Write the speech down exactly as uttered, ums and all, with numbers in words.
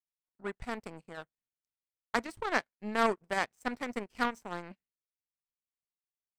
repenting here. I just want to note that sometimes in counseling,